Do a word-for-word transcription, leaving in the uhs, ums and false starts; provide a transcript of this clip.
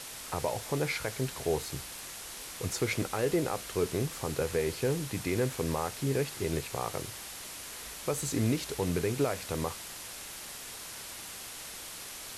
aber auch von erschreckend großen. Und zwischen all den Abdrücken fand er welche, die denen von Maki recht ähnlich waren, was es ihm nicht unbedingt leichter macht.